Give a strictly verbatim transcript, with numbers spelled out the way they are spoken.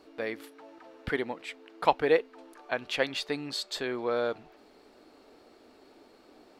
they've pretty much copied it and changed things to uh,